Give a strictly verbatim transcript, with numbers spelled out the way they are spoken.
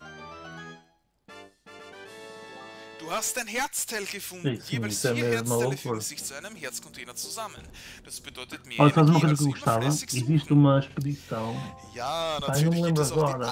Du hast ein Herzteil gefunden. Jeweils vier Herzteile fügen sich zu einem Herzcontainer zusammen. Das bedeutet mehr Energie als überflüssig suchen. Ja, natürlich gibt es auch die